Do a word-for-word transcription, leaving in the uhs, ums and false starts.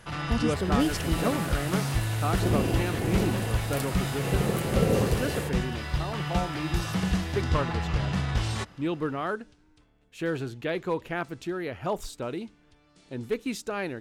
That is the least we know. Kramer talks about campaigning for a federal position, participating in town hall meetings, big part of his strategy. Neil Bernard shares his Geico cafeteria health study, and Vicki Steiner